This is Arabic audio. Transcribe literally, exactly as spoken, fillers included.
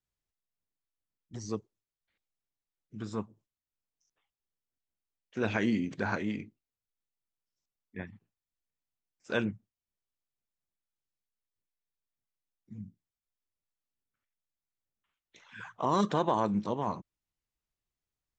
بالظبط. بالظبط. ده حقيقي، ده حقيقي. يعني اسألني. اه طبعا طبعا.